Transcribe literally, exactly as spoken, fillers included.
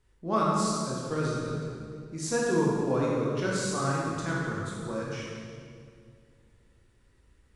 Once, as president, he said to a boy who had just signed a temperance pledge,